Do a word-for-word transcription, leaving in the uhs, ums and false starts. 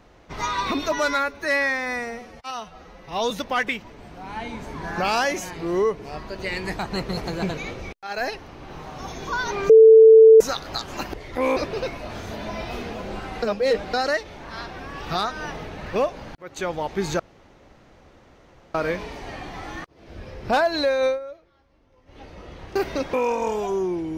हम तो बनाते हैं। House the party nice. आप तो चैन से खाने में आ रहा है। आ रहे हाँ हो बच्चा वापस जा रहे। हेलो